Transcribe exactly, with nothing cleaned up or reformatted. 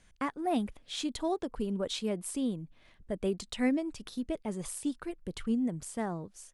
At length she told the queen what she had seen, but they determined to keep it as a secret between themselves.